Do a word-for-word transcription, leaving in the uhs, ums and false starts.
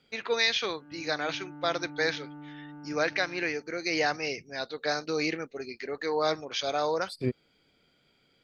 ir con eso y ganarse un par de pesos. Igual, Camilo, yo creo que ya me, me va tocando irme porque creo que voy a almorzar ahora. Sí.